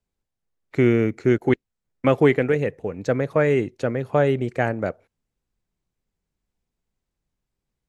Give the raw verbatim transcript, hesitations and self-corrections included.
คือคือคุยมาคุยกันด้วยเหตุผลจะไม่ค่อยจะไม่ค่อยมีการแบบ